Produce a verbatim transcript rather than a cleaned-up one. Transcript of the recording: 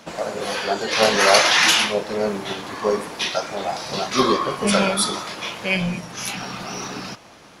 para que los estudiantes puedan llegar y no tengan ningún tipo de dificultad con la, con la lluvia, ¿no? Con uh-huh. la uh-huh.